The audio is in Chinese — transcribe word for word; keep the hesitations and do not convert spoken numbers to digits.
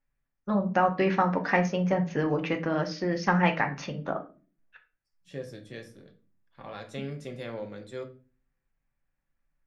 弄到对方不开心，这样子我觉得是伤害感情的。确实确实。好了，今今天我们就